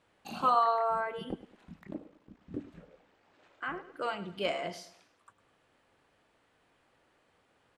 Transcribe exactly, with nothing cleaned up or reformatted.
party. I'm going to guess